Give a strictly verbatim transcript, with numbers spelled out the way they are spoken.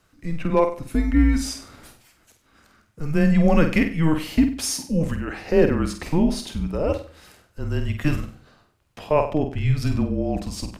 Interlock the fingers. And then you want to get your hips over your head or as close to that. And then you can pop up using the wall to support.